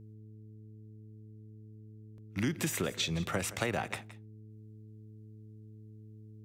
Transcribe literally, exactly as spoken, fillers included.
Loop the selection and press playback.